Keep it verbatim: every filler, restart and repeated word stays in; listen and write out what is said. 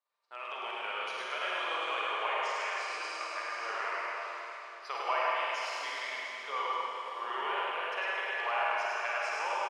None of the windows. We've been able to go to like the white spaces, okay, so there we go. So white means we can go through it, and technically black is impassable.